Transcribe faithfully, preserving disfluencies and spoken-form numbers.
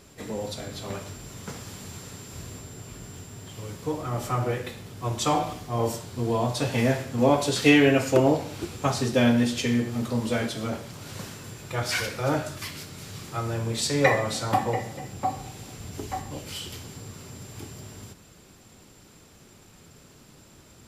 water sorry. So we put our fabric on top of the water here. The water's here in a funnel, passes down this tube and comes out of a gasket there. And then we seal our sample. Oops.